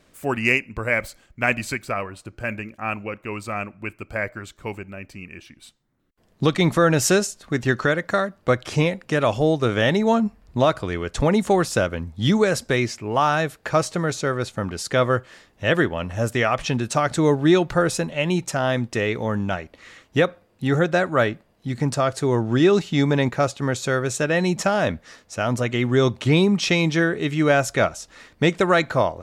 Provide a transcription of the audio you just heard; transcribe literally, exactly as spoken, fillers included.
forty-eight and perhaps ninety-six hours, depending on what goes on with the Packers' covid nineteen issues. Looking for an assist with your credit card, but can't get a hold of anyone? Luckily, with twenty-four seven U S-based live customer service from Discover, everyone has the option to talk to a real person anytime, day or night. Yep, you heard that right. You can talk to a real human in customer service at any time. Sounds like a real game changer if you ask us. Make the right call